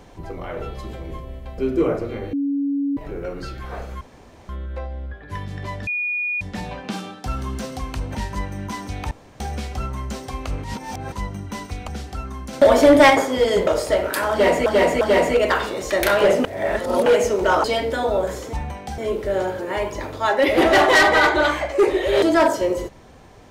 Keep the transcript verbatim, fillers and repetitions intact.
你这么爱我，祝福你。就是对我来说，可能对对不起。我现在是九岁嘛，然后现在是现在是现在是一个大学生，然后也是我接触到，觉得我是一个很爱讲话的人，就叫前